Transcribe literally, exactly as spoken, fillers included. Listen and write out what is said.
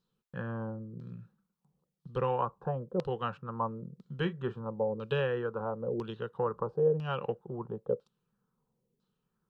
eh, bra att tänka på kanske när man bygger sina banor, det är ju det här med olika korgplaceringar och olika